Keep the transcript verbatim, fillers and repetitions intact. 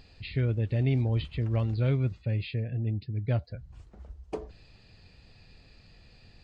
ensure that any moisture runs over the fascia and into the gutter.